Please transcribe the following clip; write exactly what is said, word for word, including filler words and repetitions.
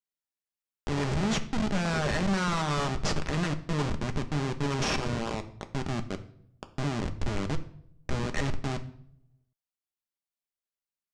βρίσκουν ένα